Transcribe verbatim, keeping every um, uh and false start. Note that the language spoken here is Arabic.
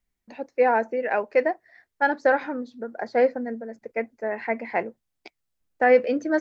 تحط فيها عصير او كده. فانا بصراحة مش ببقى شايفة ان البلاستيكات حاجة حلوة. طيب انتي